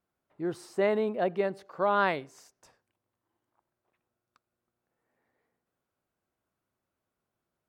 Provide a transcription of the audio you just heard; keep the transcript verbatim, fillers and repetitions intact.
You're sinning against Christ.